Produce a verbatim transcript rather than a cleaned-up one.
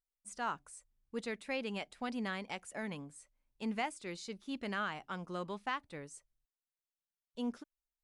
stocks, which are trading at twenty-nine x earnings. Investors should keep an eye on global factors, including